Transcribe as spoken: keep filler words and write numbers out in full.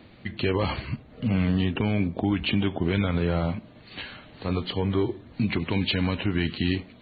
给吧，嗯，你东古今的古边那了呀，但是从头你主动前嘛特别给。